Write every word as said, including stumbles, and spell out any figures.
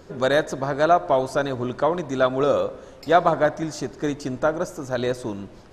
बऱ्याच भागाला पावसाने हुलकावणी दिल्यामुळे या भागातील शेतकरी चिंताग्रस्त झाले असून